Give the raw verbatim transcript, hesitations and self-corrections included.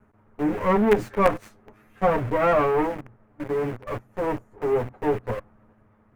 The earliest Scots Farbrow means a fourth or a quarter.